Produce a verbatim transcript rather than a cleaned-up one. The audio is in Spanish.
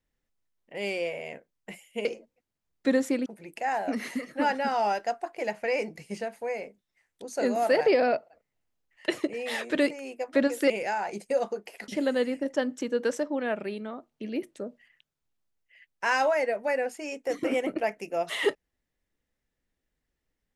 Eh, Pero si el... complicado. No, no, capaz que la frente, ya fue. Uso ¿En gorra. serio? Y Pero, sí, capaz pero que si sí. Ay, Dios, qué co- en la nariz de chanchito te haces una rino y listo. Ah, bueno, bueno, sí, te, te vienes práctico.